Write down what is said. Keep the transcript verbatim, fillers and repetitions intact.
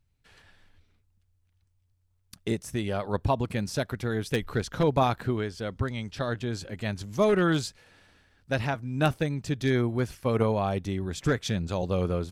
It's the uh, Republican Secretary of State Chris Kobach who is uh, bringing charges against voters that have nothing to do with photo I D restrictions, although those